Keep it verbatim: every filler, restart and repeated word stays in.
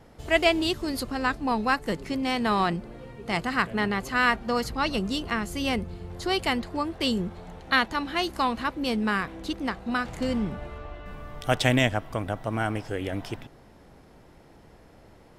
ประเด็นนี้คุณสุภลักษณ์มองว่าเกิดขึ้นแน่นอนแต่ถ้าหากนานาชาติโดยเฉพาะอย่างยิ่งอาเซียนช่วยกันท้วงติ่งอาจทำให้กองทัพเมียนมาคิดหนักมากขึ้นใช่แน่ครับกองทัพพม่าไม่เคยยังคิด